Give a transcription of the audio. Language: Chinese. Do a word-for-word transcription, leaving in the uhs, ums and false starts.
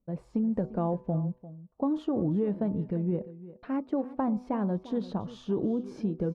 了新的高峰。光是五月份一个月，他就犯下了至少十五起的